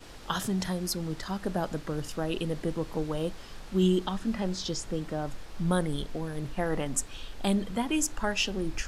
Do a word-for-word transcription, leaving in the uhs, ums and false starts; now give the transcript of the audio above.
Oftentimes when we talk about the birthright in a biblical way, we oftentimes just think of money or inheritance, and that is partially true.